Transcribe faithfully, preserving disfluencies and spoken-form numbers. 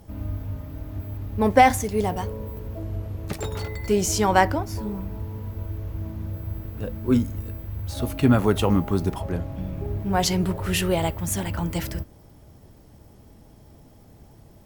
Mon père, c'est lui là-bas. T'es ici en vacances ou... euh, Oui, sauf que ma voiture me pose des problèmes. Moi, j'aime beaucoup jouer à la console à Grand Theft Auto.